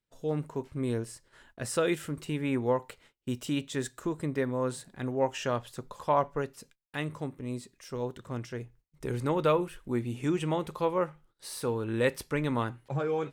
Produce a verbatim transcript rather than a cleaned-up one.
home-cooked meals. Aside from T V work, he teaches cooking demos and workshops to corporates and companies throughout the country. There's no doubt we've a huge amount to cover, so let's bring him on. Hi Owen,